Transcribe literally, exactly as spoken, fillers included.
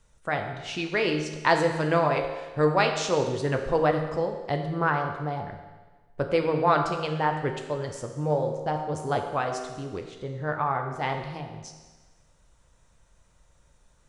friend," she raised, as if annoyed, her white shoulders in a poetical and mild manner. But they were wanting in that richfulness of mold that was likewise to be wished in her arms and hands.